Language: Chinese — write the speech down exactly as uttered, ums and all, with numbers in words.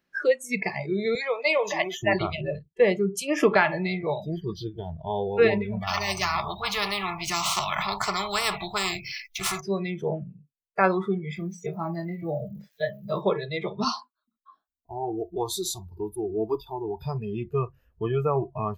科技感，有有一种那种感觉在里面的，对，就金属感的那种，金属质感的哦，我对那种拍在家，我会觉得那种比较好。然后可能我也不会就是做那种大多数女生喜欢的那种粉的或者那种吧。哦，我我是什么都做，我不挑的，我看哪一个我就在呃